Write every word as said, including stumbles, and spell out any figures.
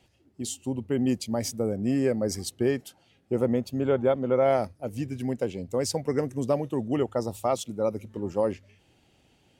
Isso tudo permite mais cidadania, mais respeito e, obviamente, melhorar, melhorar a vida de muita gente. Então, esse é um programa que nos dá muito orgulho, é o Casa Fácil, liderado aqui pelo Jorge.